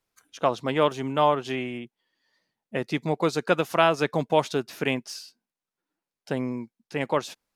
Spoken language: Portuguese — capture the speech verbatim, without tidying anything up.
escalas maiores e menores, e é tipo uma coisa, cada frase é composta diferente, tem, tem acordes